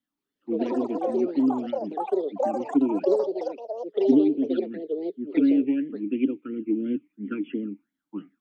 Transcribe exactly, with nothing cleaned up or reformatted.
우크라이나 오백일억 달러 규모의 군사 지원